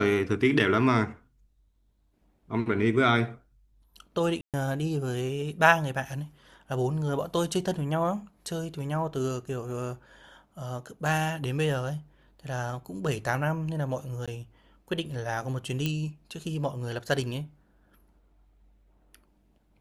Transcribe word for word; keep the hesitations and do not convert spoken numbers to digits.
Thời, thời tiết đẹp lắm mà. Ông định đi với ai? Tôi định ờ, đi với ba người bạn ấy, là bốn người. Bọn tôi chơi thân với nhau lắm, chơi với nhau từ kiểu ờ, ờ, cấp ba đến bây giờ ấy. Thế là cũng bảy tám năm, nên là mọi người quyết định là có một chuyến đi trước khi mọi người lập gia đình ấy.